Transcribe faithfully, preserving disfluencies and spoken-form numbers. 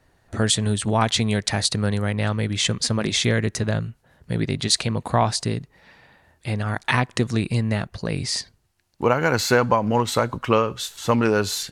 person who's watching your testimony right now, maybe somebody shared it to them. Maybe they just came across it and are actively in that place. What I got to say about motorcycle clubs, somebody that's